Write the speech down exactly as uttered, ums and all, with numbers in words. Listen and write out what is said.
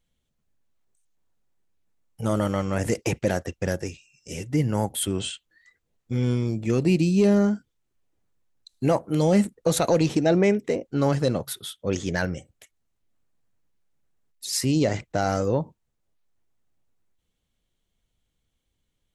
No, no, no, no es de. Espérate, espérate. Es de Noxus. Mm, yo diría. No, no es. O sea, originalmente no es de Noxus. Originalmente. Sí ha estado.